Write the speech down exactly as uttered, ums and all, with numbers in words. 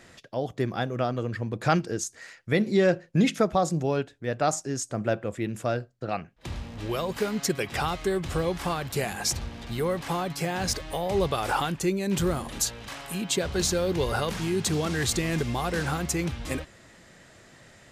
auch dem einen oder anderen schon bekannt ist. Wenn ihr nicht verpassen wollt, wer das ist, dann bleibt auf jeden Fall dran. Welcome to the Copter Pro Podcast, your podcast all about hunting and drones. Each episode will help you to understand modern hunting and